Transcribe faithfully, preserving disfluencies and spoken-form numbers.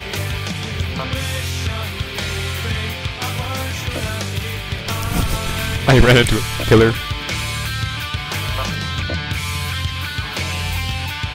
I ran into a killer.